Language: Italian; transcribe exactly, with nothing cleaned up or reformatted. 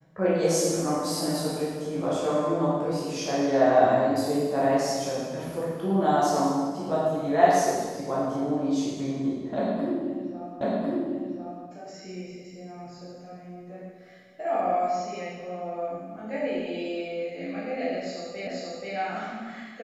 Poi lì è sempre una questione soggettiva, cioè ognuno poi si sceglie i suoi interessi, cioè per fortuna siamo tutti quanti diversi e tutti quanti unici, quindi Esatto, esatto. Sì, sì, sì, no, assolutamente. Però sì, ecco, magari, magari adesso appena